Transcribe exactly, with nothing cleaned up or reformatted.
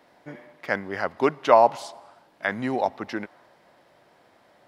can we have good jobs and new opportunities.